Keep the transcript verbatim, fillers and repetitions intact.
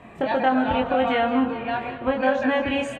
Что потому приходим, вы должны пристать.